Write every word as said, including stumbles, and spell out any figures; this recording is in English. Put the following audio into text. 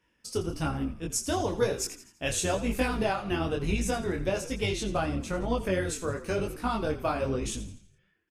Most of the time, it's still a risk, as Shelby found out now that he's under investigation by Internal Affairs for a code of conduct violation.